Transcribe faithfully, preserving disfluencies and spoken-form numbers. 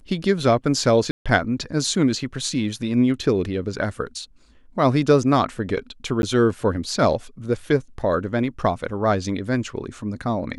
He gives up and sells his patent as soon as he perceives the inutility of his efforts, while he does not forget to reserve for himself the fifth part of any profit arising eventually from the colony.